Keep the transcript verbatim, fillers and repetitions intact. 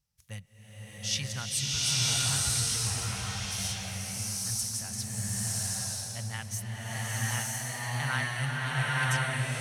that she's not superseded by political gains and successful. And that's that. And I, and, you know, it's